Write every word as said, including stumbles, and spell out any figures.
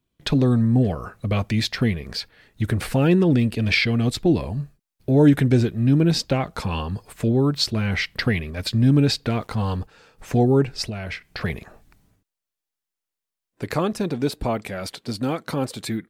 To learn more about these trainings, you can find the link in the show notes below, or you can visit numinous.com forward slash training. That's numinous.com forward slash training. The content of this podcast does not constitute